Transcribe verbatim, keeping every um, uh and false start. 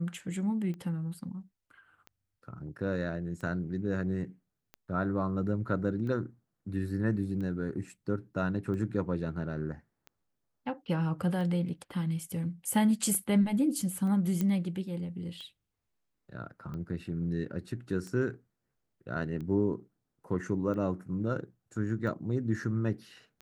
Çocuğumu büyütemem o zaman. Kanka yani sen bir de hani galiba anladığım kadarıyla düzine düzine böyle üç dört tane çocuk yapacaksın herhalde. Yok ya, o kadar değil, iki tane istiyorum. Sen hiç istemediğin için sana düzine gibi gelebilir. Ya kanka şimdi açıkçası yani bu koşullar altında çocuk yapmayı düşünmek.